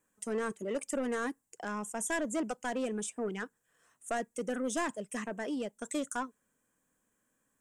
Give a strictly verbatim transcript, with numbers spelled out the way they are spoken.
الفوتونات والإلكترونات، فصارت زي البطارية المشحونة. فالتدرجات الكهربائية الدقيقة